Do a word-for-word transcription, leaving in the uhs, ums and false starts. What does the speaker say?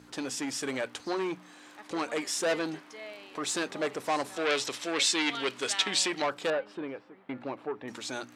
Tennessee sitting at twenty point eight seven percent to make the Final Four as the four seed, with the two seed Marquette sitting at sixteen point one four percent.